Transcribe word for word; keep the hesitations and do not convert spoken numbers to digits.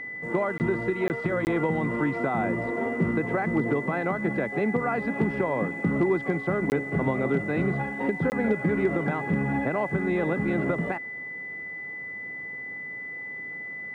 Towards the city of Sarajevo on three sides. The track was built by an architect named Gorazd Pushor, who was concerned with, among other things, conserving the beauty of the mountain, and often the Olympians the fat.